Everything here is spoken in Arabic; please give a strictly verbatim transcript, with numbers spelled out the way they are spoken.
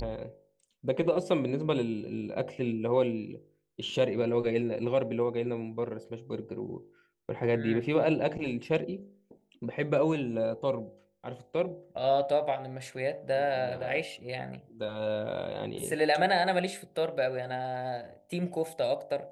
آه. ده كده اصلا بالنسبه لل- للاكل اللي هو ال- الشرقي بقى، اللي هو جاي لنا الغربي، اللي هو جاي لنا من بره، سماش برجر و- والحاجات دي. يبقى امم. في بقى الاكل الشرقي. بحب قوي الطرب. عارف الطرب؟ اه طبعا المشويات ده ده ده عيش يعني. ده بس يعني. للامانه انا ماليش في الطرب قوي، انا تيم كفته اكتر.